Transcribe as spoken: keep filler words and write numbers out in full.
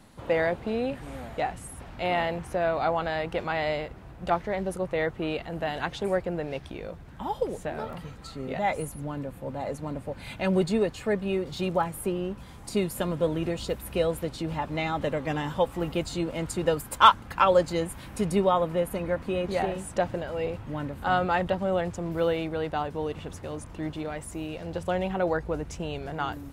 Therapy, yes. And so I want to get my doctorate in physical therapy and then actually work in the N I C U. Oh, so, look at you. Yes. That is wonderful. That is wonderful. And would you attribute G Y C to some of the leadership skills that you have now that are going to hopefully get you into those top colleges to do all of this in your P H D? Yes, definitely. Wonderful. Um, I've definitely learned some really, really valuable leadership skills through G Y C and just learning how to work with a team and not